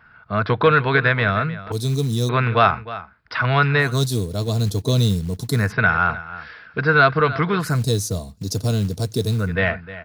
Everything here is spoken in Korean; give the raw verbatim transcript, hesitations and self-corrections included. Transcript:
어, 조건을 보게 되면 보증금 이억 원과 장원 내 거주라고 하는 조건이 뭐 붙긴 했으나 어쨌든 앞으로는 불구속 상태에서 이제 재판을 이제 받게 된 건데